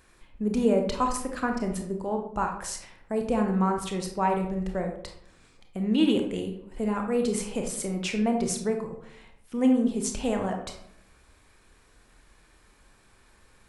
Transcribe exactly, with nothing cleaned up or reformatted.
Medea tossed the contents of the gold box right down the monster's wide-open throat. Immediately, with an outrageous hiss and a tremendous wriggle, flinging his tail out